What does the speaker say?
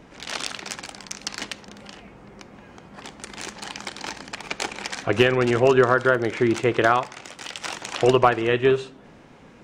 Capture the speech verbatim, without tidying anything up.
Again, when you hold your hard drive, make sure you take it out. Hold it by the edges.